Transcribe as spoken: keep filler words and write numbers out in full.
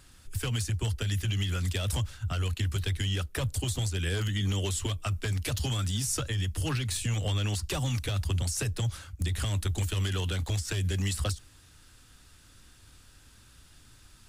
fermer ses portes à l'été deux mille vingt-quatre. Alors qu'il peut accueillir quatre cents élèves, il ne reçoit à peine quatre-vingt-dix et les projections en annoncent quarante-quatre dans sept ans. Des craintes confirmées lors d'un conseil d'administration.